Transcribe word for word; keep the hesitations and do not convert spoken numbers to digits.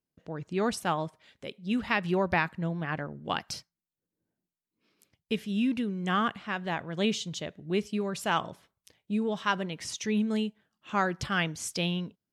with yourself that you have your back no matter what. If you do not have that relationship with yourself, you will have an extremely hard time staying